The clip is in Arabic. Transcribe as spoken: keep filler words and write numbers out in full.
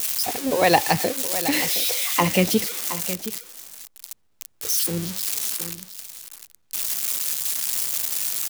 ولا ولا انا كان في انا كان في